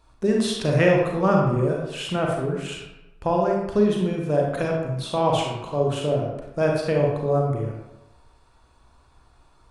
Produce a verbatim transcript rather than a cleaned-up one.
Thence to Hail Columbia, Snuffers. Polly, please move that cup and saucer close up. That's Hail Columbia.